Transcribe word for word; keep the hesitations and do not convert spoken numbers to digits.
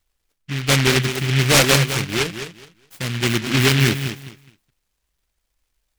Bizden böyle bir sürümüzü alan diyor. Sen böyle bir ileniyorsun.